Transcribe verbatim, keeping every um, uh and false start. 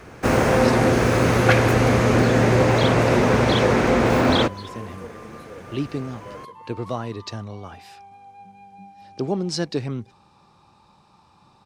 Within him, leaping up to provide eternal life. The woman said to him,